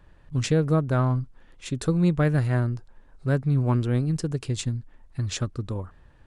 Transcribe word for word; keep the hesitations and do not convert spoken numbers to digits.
When she had got down, she took me by the hand, led me wandering into the kitchen, and shut the door.